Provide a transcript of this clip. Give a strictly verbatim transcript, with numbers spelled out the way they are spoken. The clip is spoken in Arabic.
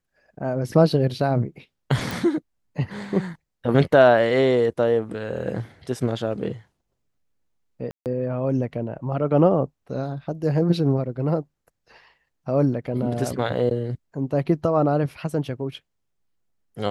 أنا ما بسمعش غير شعبي. طب انت ايه طيب، آه، تسمع شعب ايه؟ إيه هقول لك انا مهرجانات، آه، حد ما يحبش المهرجانات؟ هقول لك انا. بتسمع ايه؟ انت اكيد طبعا عارف حسن شاكوش.